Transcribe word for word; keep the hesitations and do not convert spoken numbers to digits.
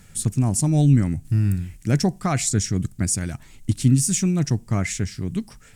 satın alsam olmuyor mu? Hmm. ile çok karşılaşıyorduk mesela. İkincisi şununla çok karşılaşıyorduk.